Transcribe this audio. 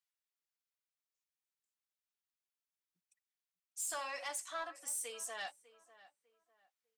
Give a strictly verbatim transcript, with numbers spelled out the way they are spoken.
So, as part of the Caesar